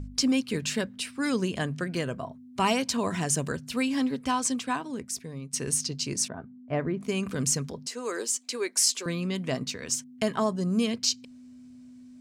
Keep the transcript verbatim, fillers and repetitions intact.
to make your trip truly unforgettable. Viator has over three hundred thousand travel experiences to choose from. Everything from simple tours to extreme adventures, and all the niche